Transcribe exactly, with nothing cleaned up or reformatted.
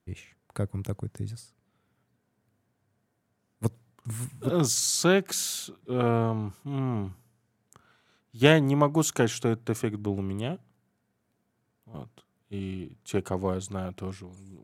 вещь. Как вам такой тезис? Вот, вот. Секс... Эм, м- я не могу сказать, что этот эффект был у меня. Вот. И те, кого я знаю, тоже